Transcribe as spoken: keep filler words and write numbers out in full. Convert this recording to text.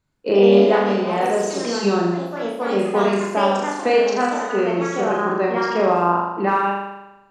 eh, la medida de restricción eh, por estas fechas, que, que recordemos que va la